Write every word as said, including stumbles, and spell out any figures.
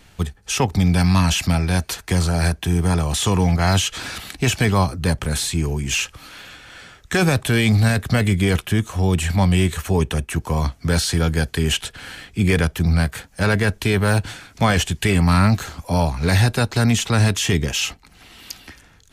hogy sok minden más mellett kezelhető vele a szorongás, és még a depresszió is. Követőinknek megígértük, hogy ma még folytatjuk a beszélgetést. Ígéretünknek eleget téve, ma esti témánk a lehetetlen is lehetséges.